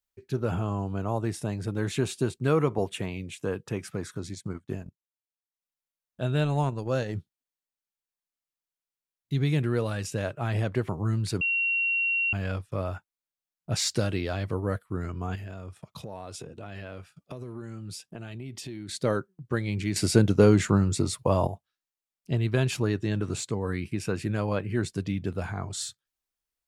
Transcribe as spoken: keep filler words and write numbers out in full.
to the home and all these things. And there's just this notable change that takes place because he's moved in. And then along the way, you begin to realize that I have different rooms. In I have uh, a study. I have a rec room. I have a closet. I have other rooms, and I need to start bringing Jesus into those rooms as well. And eventually at the end of the story, he says, you know what? Here's the deed to the house.